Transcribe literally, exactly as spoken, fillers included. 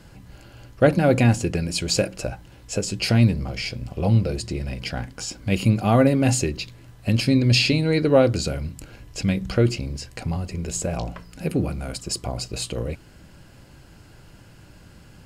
Retinoic acid and its receptor sets a train in motion along those D N A tracks, making R N A message entering the machinery of the ribosome to make proteins commanding the cell. Everyone knows this part of the story.